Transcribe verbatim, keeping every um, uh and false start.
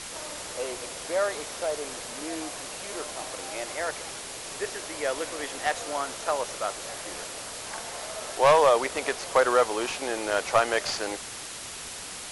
a very exciting new computer company. And Eric, this is the uh, LiquidVision X one. Tell us about this computer. Well, uh, we think it's quite a revolution in uh, trimix and